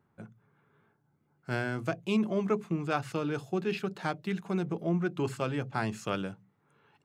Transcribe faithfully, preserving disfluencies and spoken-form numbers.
و این عمر پانزده ساله خودش رو تبدیل کنه به عمر دو ساله یا پنج ساله.